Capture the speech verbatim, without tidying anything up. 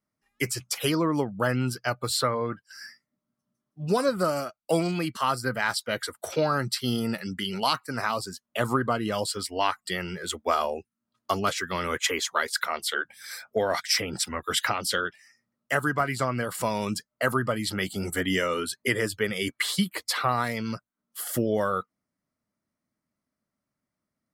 It's a Taylor Lorenz episode. One of the only positive aspects of quarantine and being locked in the house is everybody else is locked in as well, unless you're going to a Chase Rice concert or a Chainsmokers concert. Everybody's on their phones. Everybody's making videos. It has been a peak time for